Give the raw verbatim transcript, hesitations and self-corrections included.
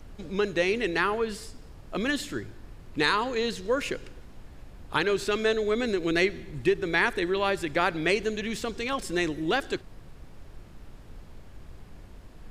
mundane, and now is a ministry. Now is worship. I know some men and women that when they did the math, they realized that God made them to do something else, and they left a